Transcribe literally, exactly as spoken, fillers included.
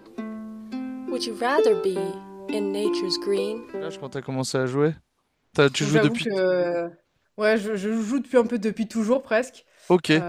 Would you rather be in nature's green? Là, je crois que t'as commencé à jouer. T'as, tu joues depuis... Que... Ouais, je, je joue depuis un peu depuis toujours presque. Ok. Euh...